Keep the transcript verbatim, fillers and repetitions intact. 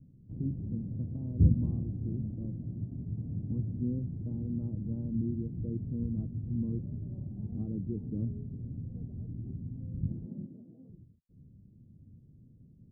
Peaceful, confined monster. So once again, signing out, Grind Media. Stay tuned after commercial. All that good stuff.